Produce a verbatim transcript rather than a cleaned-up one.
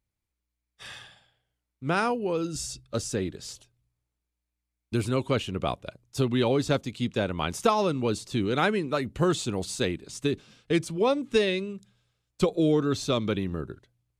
Mao was a sadist. There's no question about that. So we always have to keep that in mind. Stalin was too. And I mean like personal sadist. It, it's one thing to order somebody murdered.